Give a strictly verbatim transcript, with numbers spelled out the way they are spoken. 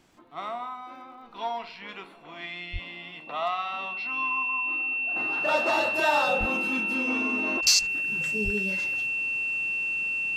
Un grand jus de fruits par jour. Ta ta ta, boudoudou. C'est...